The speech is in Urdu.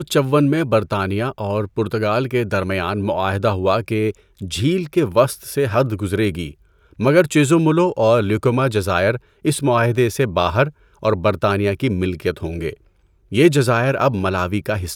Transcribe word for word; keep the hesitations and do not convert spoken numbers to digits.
چون میں برطانیہ اور پرتگال کے درمیان معاہدہ ہوا کہ جھیل کے وسط سے حد گزرے گی مگر چیزومولو اور لیکوما جزائر اس معاہدے سے باہر اور برطانیہ کی ملکیت ہوں گے۔ یہ جزائر اب ملاوی کا حصہ